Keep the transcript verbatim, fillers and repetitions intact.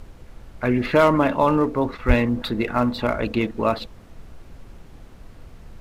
I refer my honourable friend to the answer I gave last